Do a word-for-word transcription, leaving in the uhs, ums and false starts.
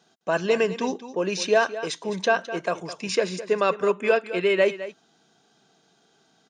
Parlementu, polizia, hezkuntza eta justizia sistema propioak ere eraiki.